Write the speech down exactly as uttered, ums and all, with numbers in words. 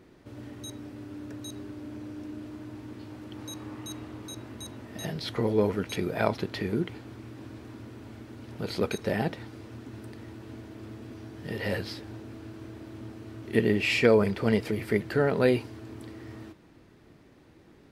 And scroll over to altitude. Let's look at that. It has, it is showing twenty-three feet currently.